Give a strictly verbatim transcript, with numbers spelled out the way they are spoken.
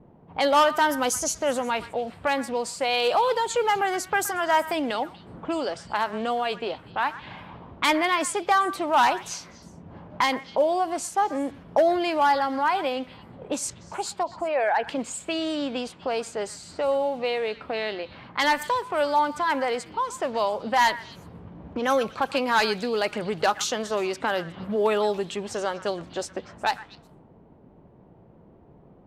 And a lot of times my sisters or my old friends will say, oh, don't you remember this person or that thing? No, clueless. I have no idea, right? And then I sit down to write, and all of a sudden, only while I'm writing, it's crystal clear. I can see these places so very clearly. And I've thought for a long time that it's possible that, you know, in cooking, how you do like a reduction, so you kind of boil the juices until just, the, right?